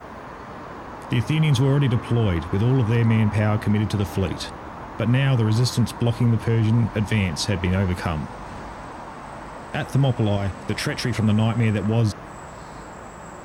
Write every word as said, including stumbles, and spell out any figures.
The Athenians were already deployed, with all of their manpower committed to the fleet, but now the resistance blocking the Persian advance had been overcome. At Thermopylae, the treachery from the nightmare that was